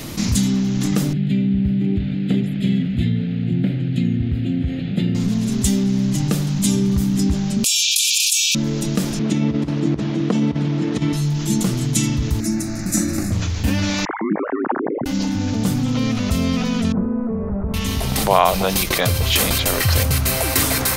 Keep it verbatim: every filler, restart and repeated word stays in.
Wow, and then you can change everything.